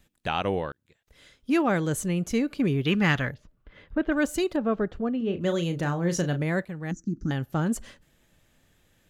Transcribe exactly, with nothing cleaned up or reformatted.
dot org. You are listening to Community Matters. With the receipt of over twenty-eight million dollars in American Rescue Plan funds,